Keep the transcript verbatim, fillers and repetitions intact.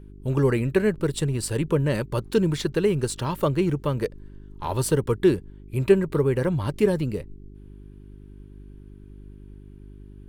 உங்களோட இன்டர்நெட் பிரச்சனைய சரிபண்ண பத்து நிமிஷத்துல எங்க ஸ்டாஃப் அங்க இருப்பாங்க. அவசரப்பட்டு இன்டர்நெட் புரோவைடர மாத்திராதீங்க.